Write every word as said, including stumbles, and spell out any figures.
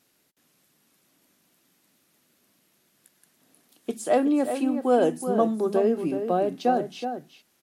It's only a few words mumbled over you by a judge.